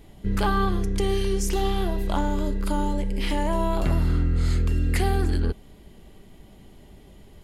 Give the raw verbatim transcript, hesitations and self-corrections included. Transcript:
God is love, I'll call it hell.